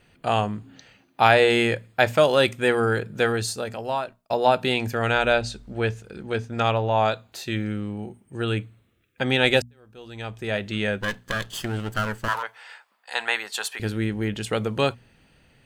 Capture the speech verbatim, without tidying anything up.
Um, I I felt like there were there was like a lot a lot being thrown at us with with not a lot to really. I mean, I guess they were building up the idea that, that she was without her father, and maybe it's just because we we just read the book.